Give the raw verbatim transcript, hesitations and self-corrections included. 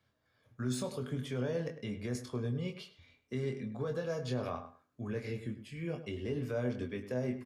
Le centre culturel et gastronomique est Guadalajara, où l'agriculture et l'élevage de bétail